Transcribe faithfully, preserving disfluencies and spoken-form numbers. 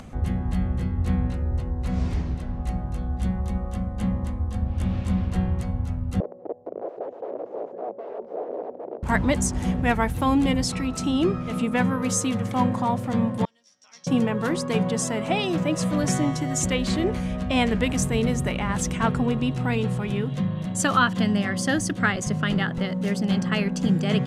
Departments. We have our phone ministry team. If you've ever received a phone call from one of our team members, they've just said, hey, thanks for listening to the station. And the biggest thing is they ask, how can we be praying for you? So often they are so surprised to find out that there's an entire team dedicated